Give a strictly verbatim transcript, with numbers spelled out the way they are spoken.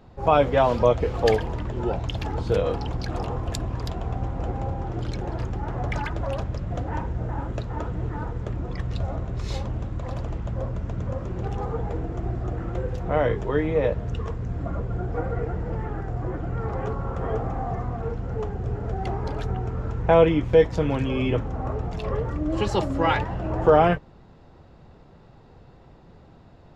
Five gallon bucket full. Yeah. So. All right, where are you at? How do you fix them when you eat them? Just a fry. Fry?